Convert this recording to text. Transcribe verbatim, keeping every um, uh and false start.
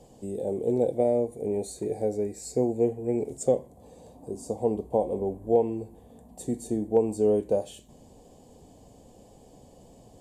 the um, inlet valve, and you'll see it has a silver ring at the top. It's a Honda part number one two two one zero dash